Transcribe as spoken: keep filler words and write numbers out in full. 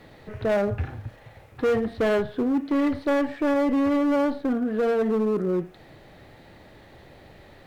Când săsute să-și rila sunt jalurut.